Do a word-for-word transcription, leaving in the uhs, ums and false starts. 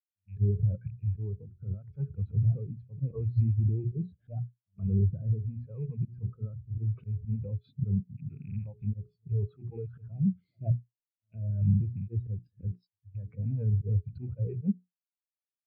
Heel het, heel het op karakter, dat is ook zoiets wat positief bedoeld is. Ja. Maar dat is eigenlijk niet zo, want iets op karakter doen klinkt niet als de, de, dat het net heel soepel is gegaan. Ja. Um, dit is het, het herkennen, het durven toegeven.